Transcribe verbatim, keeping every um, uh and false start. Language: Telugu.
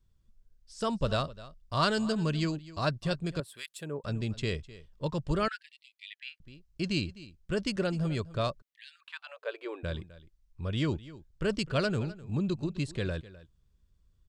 సంపద, ఆనందం మరియు ఆధ్యాత్మిక స్వేచ్ఛను అందించే ఒక పురాణ కథతో కలిపి, ఇది ప్రతి గ్రంథం యొక్క ప్రాముఖ్యతను కలిగి ఉండాలి మరియు ప్రతి కళను ముందుకు తీసుకెళ్లాలి.